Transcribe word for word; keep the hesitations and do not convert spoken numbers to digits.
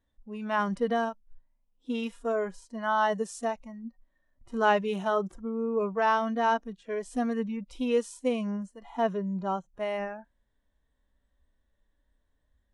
We mounted up, he first and I the second, till I beheld through a round aperture some of the beauteous things that heaven doth bear.